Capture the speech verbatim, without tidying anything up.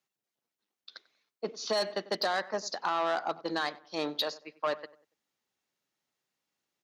It's said that the darkest hour of the night came just before the